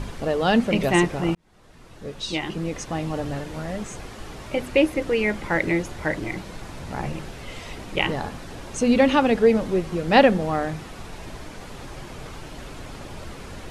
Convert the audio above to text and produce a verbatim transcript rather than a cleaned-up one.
that I learned from exactly. Jessica. Which, yeah. Can you explain what a metamor is? It's basically your partner's partner. Right. Yeah. Yeah. So you don't have an agreement with your metamor.